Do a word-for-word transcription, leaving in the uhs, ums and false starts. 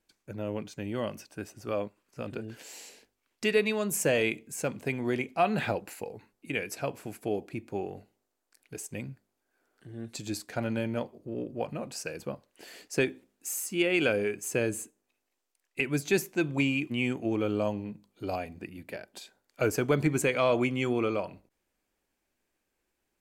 and I want to know your answer to this as well, Xander. Mm-hmm. Did anyone say something really unhelpful? You know, it's helpful for people listening mm-hmm. to just kind of know not what not to say as well. So Cielo says, it was just the "we knew all along" line that you get. Oh, so when people say, "Oh, we knew all along."